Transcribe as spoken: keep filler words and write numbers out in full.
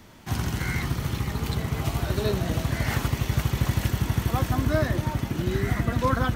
समझे अपने बोर्ड